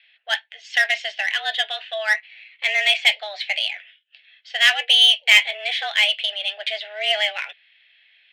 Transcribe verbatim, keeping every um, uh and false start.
what the services they're eligible for, and then they set goals for the year. So that would be that initial I E P meeting, which is really long.